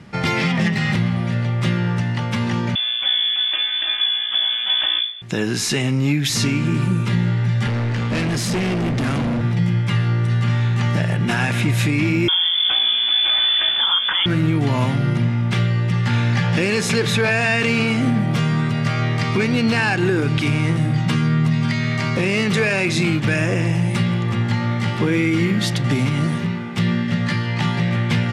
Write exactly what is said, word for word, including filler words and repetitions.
There's a sin you see and a sin you don't. That knife you feel when you won't. And it slips right in when you're not looking and drags you back where you used to be.